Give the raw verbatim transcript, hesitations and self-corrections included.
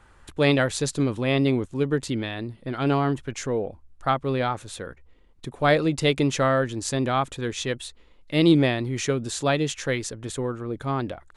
Explained our system of landing with Liberty men, an unarmed patrol, properly officered, to quietly take in charge and send off to their ships any men who showed the slightest trace of disorderly conduct.